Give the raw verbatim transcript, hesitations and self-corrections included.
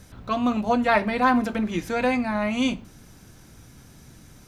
ก็มึงพ่นใหญ่ไม่ได้มึงจะเป็นผีเสื้อได้ไง